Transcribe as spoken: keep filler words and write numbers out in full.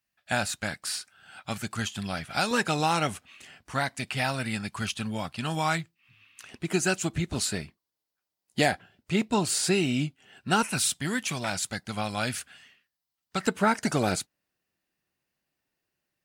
aspects of the Christian life. I like a lot of practicality in the Christian walk. You know why? Because that's what people see. Yeah, people see not the spiritual aspect of our life, but the practical aspect.